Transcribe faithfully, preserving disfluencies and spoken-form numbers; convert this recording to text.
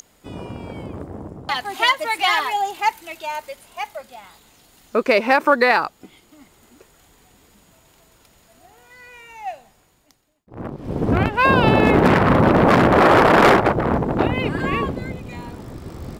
Heifer Gap. It's not really Hefner Gap, it's Heifer Gap. Okay, Heifer Gap. Hey, hey. Oh, there you go.